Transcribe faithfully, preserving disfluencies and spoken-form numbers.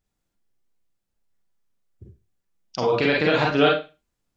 هو كده كده لحد دلوقتي.